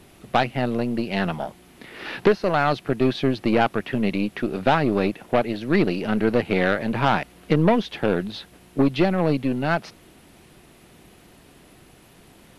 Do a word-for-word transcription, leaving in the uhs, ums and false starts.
by handling the animal. This allows producers the opportunity to evaluate what is really under the hair and hide. In most herds, we generally do not